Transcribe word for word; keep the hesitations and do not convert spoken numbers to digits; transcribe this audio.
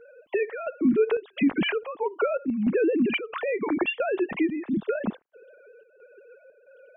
Der Garten wird als typischer Barockgarten niederländischer Prägung gestaltet gewesen sein.